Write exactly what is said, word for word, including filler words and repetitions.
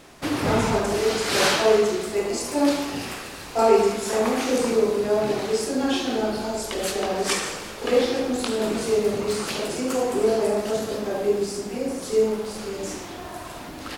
Translācijas palīdzības reģistrā, palīdzības saņemšo dzīvokļu jautājumu risināšanā, atspētājās priekšlikums un izievietīs par dzīvokļu lielajā prostorā divdesmit pieci dzīvokļus pieci.